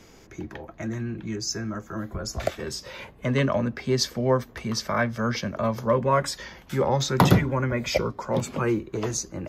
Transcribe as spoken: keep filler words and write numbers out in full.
people, and then you just send them a friend request like this. And then on the P S four, P S five version of Roblox, you also too want to make sure crossplay is enabled.